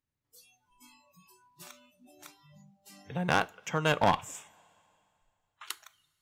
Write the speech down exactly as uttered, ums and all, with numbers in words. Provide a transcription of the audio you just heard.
Did I not turn that off?